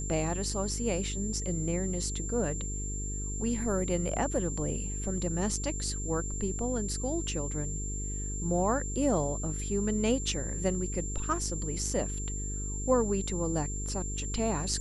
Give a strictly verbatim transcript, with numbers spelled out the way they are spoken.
bad associations, and nearness to good, we heard inevitably from domestics, work people, and school children more ill of human nature than we could possibly sift, were we to elect such a task